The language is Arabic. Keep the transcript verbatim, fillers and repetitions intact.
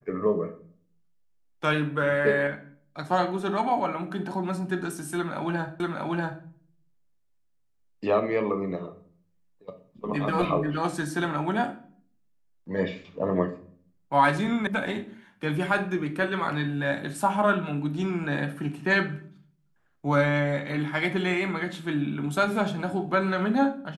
الربع. طيب الت- آه، اتفرج على الجزء الرابع، ولا ممكن تاخد مثلا تبدا السلسله من اولها من اولها؟ يا عم يلا بينا يا عم. يلا عشان أنا نبداوا نبداوا بحوش. السلسله من اولها. ماشي انا موافق. وعايزين نبدا ايه؟ كان في حد بيتكلم عن ال- السحرة الموجودين في الكتاب، والحاجات اللي هي ايه ما جاتش في المسلسل عشان ناخد بالنا منها.